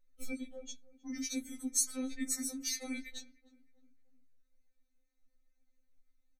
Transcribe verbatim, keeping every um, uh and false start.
verringert wodurch der Wirkungsgrad insgesamt steigt.